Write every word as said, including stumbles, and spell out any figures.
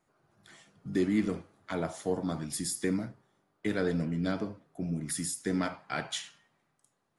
Debido a la forma del sistema, era denominado como el Sistema H.